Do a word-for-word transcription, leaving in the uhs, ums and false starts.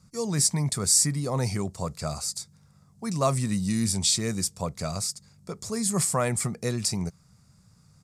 You're listening to a City on a Hill podcast. We'd love you to use and share this podcast, but please refrain from editing the